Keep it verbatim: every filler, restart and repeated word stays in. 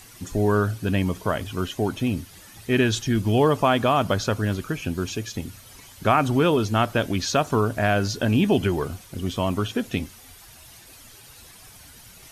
for the name of Christ. Verse fourteen. It is to glorify God by suffering as a Christian. Verse sixteen. God's will is not that we suffer as an evildoer, as we saw in verse fifteen.